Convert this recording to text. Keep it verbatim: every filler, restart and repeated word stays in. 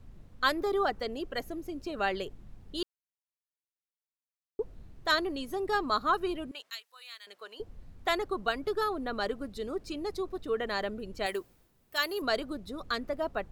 అందరూ అతన్ని ప్రశంసించేవాళ్లే. ఈ తాను నిజంగా మహావీరుణ్ణి అయిపోయాననుకొని తనకు బంటుగా ఉన్న మరుగుజ్జును చిన్నచూపు చూడనారంభించాడు. కాని మరుగుజ్జు అంతగా పట్టించుకోలేదు.